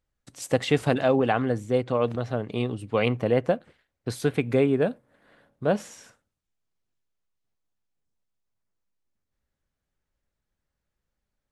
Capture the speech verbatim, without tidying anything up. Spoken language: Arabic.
تستكشفها الأول عاملة ازاي، تقعد مثلا ايه أسبوعين تلاتة في الصيف الجاي ده بس.